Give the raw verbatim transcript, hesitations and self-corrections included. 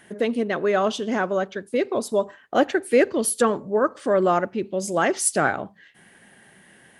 thinking that we all should have electric vehicles. Well, electric vehicles don't work for a lot of people's lifestyle.